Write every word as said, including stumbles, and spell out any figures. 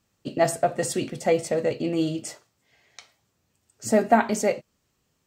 sweetness of the sweet potato that you need. So that is it.